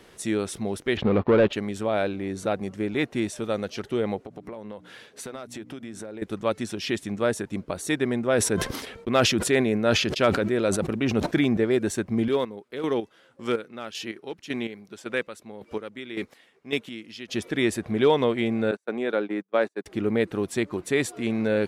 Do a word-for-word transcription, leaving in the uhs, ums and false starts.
Smo uspešno, lahko rečem, izvajali zadnji dve leti, seveda načrtujemo popoplavno sanacijo tudi za leto dva tisoč šestindvajset in pa sedemindvajset. Po naši oceni nas še čaka dela za približno triindevetdeset milijonov evrov v naši občini. Do sedaj pa smo porabili nekaj že čez trideset milijonov in sanirali dvajset kilometrov odsekov cest in